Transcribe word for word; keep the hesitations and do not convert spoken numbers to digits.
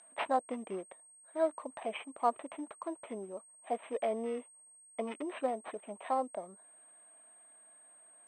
Not indeed. Real compassion prompted him to continue. Have you any any influence you can count on?